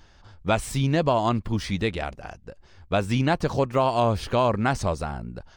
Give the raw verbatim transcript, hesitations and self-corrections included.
و سینه با آن پوشیده گردد و زینت خود را آشکار نسازند